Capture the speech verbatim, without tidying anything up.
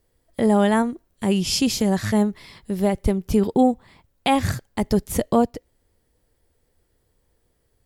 לעולם האישי שלכם, ואתם תראו איך התוצאות